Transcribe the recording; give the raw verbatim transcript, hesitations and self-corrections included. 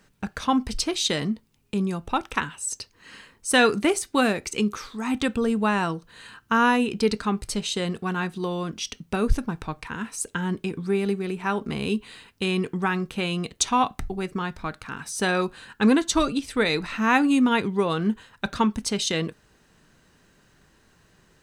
a competition in your podcast. So this works incredibly well. I did a competition when I've launched both of my podcasts, and it really, really helped me in ranking top with my podcast. So I'm going to talk you through how you might run a competition.